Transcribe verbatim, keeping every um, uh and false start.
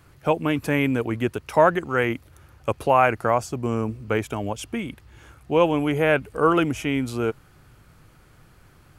help maintain that we get the target rate applied across the boom based on what speed. Well, when we had early machines that